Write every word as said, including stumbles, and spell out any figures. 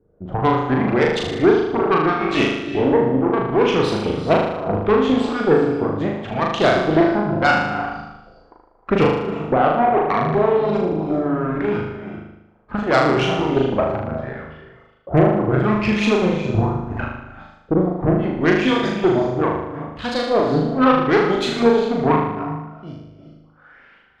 전학생들이 왜 제이에스 프로그램을 했는지, 원래 의도가 무엇이었을지, 어떤 실수를 했을 건지 정확히 알지 못합니다. 그죠? 야구 안 보는 분들은 사실 야구 열심히 보는 것도 마찬가지예요. 공을 왜 저렇게 휘어내는지 모릅니다. 그리고 공이 왜 휘어내는지도 모르고요. 타자가 홈런을 왜 못 치는지도 모릅니다.